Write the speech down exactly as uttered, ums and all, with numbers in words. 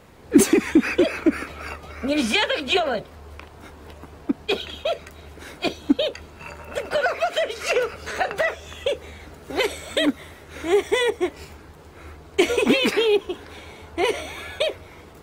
Нельзя так делать! Ты куда потащил? Отдай!